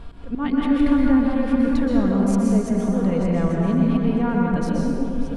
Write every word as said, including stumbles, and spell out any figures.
But mightn't you have come down here from the Turon on Sundays and holidays now and then and hear the yarn with us all?